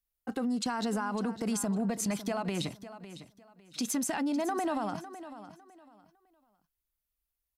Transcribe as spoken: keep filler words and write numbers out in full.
Startovníčáře závodu, který jsem vůbec nechtěla běžet. Vždyť jsem se ani nenominovala.